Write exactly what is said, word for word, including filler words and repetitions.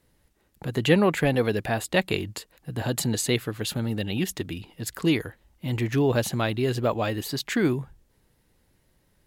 But the general trend over the past decades, that the Hudson is safer for swimming than it used to be, is clear. Andrew Jewell has some ideas about why this is true.